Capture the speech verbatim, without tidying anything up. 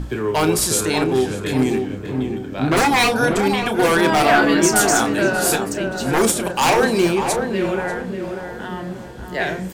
unsustainable community. No longer do we need to worry about our needs. Most of our needs. Yeah.